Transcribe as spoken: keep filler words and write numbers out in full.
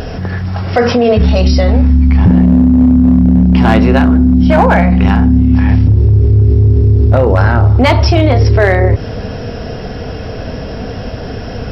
For communication. Got it. Can I do that one? Sure. Yeah. All right. Oh, wow. Neptune is for